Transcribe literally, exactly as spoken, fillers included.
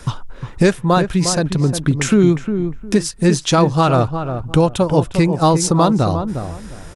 If my presentiments be true, this is Jauhara, daughter of King Al Samandal.